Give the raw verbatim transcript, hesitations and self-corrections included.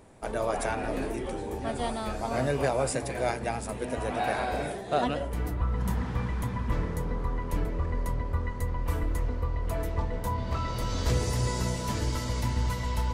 Ada wacana begitu. Wacana. Makanya lebih awal saya cegah jangan sampai terjadi P H K.